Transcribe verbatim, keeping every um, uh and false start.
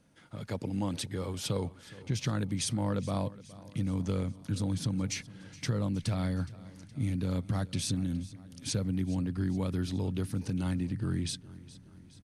a couple of months ago. So just trying to be smart about, you know, the there's only so much tread on the tire, and uh, practicing in seventy-one degree weather is a little different than ninety degrees.